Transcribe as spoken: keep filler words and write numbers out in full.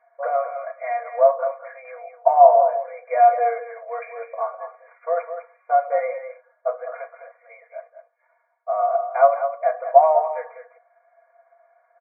And welcome to you all as we gather to worship on this first Sunday of the Christmas season. Uh, out, out at the mall,